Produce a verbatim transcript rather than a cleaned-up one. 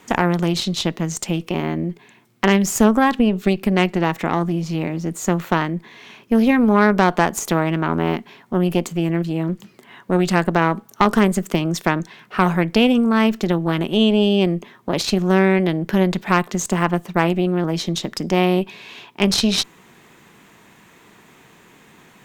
our relationship has taken. And I'm so glad we've reconnected after all these years. It's so fun. You'll hear more about that story in a moment when we get to the interview, where we talk about all kinds of things, from how her dating life did a one eighty and what she learned and put into practice to have a thriving relationship today. And she